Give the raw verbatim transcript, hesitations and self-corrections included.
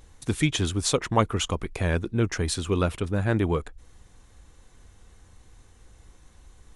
the features with such microscopic care that no traces were left of their handiwork.